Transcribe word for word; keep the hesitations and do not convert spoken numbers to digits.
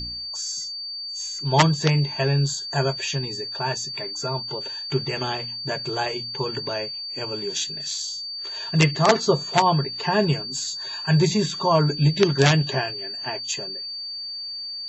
Mount Saint Helens eruption is a classic example to deny that lie told by evolutionists. And it also formed canyons, and this is called Little Grand Canyon actually.